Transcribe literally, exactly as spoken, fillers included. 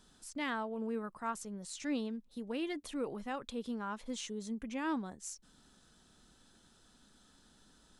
Now, when we were crossing the stream, he waded through it without taking off his shoes and pajamas.